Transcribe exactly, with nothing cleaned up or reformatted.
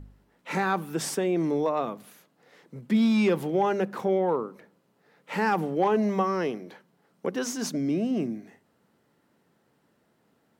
Have the same love. Be of one accord. Have one mind. What does this mean?